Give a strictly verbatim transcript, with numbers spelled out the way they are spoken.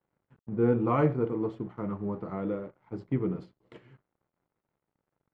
the life that Allah subhanahu wa ta'ala has given us.